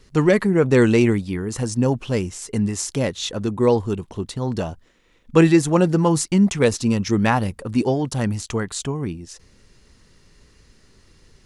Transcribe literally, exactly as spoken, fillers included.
The record of their later years has no place in this sketch of the girlhood of Clotilda, but it is one of the most interesting and dramatic of the old-time historic stories.